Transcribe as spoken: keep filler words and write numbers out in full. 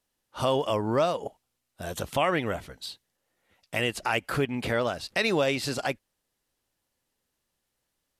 Hoe a row. That's a farming reference. And it's I couldn't care less. Anyway, he says, I